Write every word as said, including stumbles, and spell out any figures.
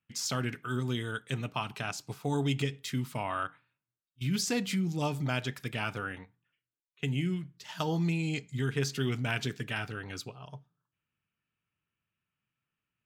started earlier in the podcast, before we get too far, you said you love Magic the Gathering. Can you tell me your history with Magic the Gathering as well?